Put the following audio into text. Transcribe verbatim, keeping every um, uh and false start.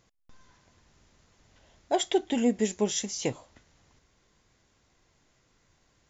а что ты любишь больше всех